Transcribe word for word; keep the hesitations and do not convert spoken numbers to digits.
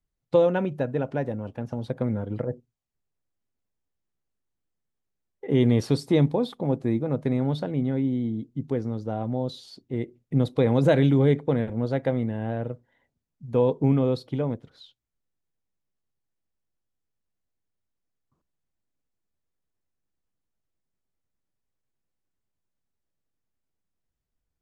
Toda una mitad de la playa, no alcanzamos a caminar el resto. En esos tiempos, como te digo, no teníamos al niño y, y pues nos dábamos, eh, nos podíamos dar el lujo de ponernos a caminar do- uno o dos kilómetros.